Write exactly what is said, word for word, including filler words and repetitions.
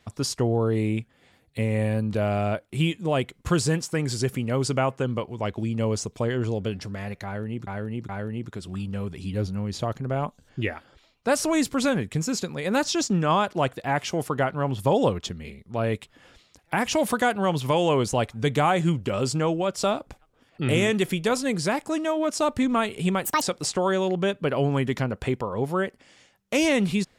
the story, and uh, he like presents things as if he knows about them, but like we know as the player, there's a little bit of dramatic irony, irony, irony, because we know that he doesn't know what he's talking about. Yeah. That's the way he's presented consistently. And that's just not like the actual Forgotten Realms Volo to me. Like, actual Forgotten Realms Volo is like the guy who does know what's up. Mm-hmm. And if he doesn't exactly know what's up, he might he might spice up the story a little bit, but only to kind of paper over it. And he's